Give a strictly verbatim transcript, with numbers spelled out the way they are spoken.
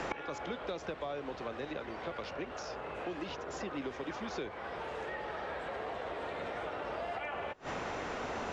Etwas Glück, dass der Ball Montovanelli an den Körper springt und nicht Cirillo vor die Füße.